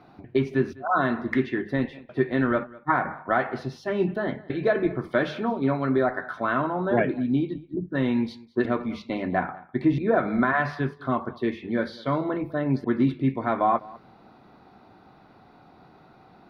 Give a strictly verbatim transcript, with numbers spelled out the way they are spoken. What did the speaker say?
It's designed to get your attention, to interrupt the pattern, right? It's the same thing. You got to be professional. You don't want to be like a clown on there, right. But you need to do things that help you stand out because you have massive competition. You have so many things where these people have options.